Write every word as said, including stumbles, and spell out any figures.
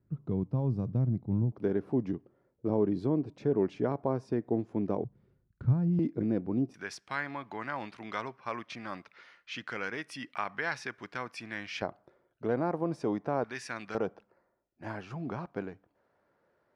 Căutau zadarnic un loc de refugiu. La orizont, cerul și apa se confundau. Caii, înnebuniți de spaimă, goneau într-un galop halucinant și călăreții abia se puteau ține în șa. Glenarvan se uita adesea îndărât. Ne ajung apele?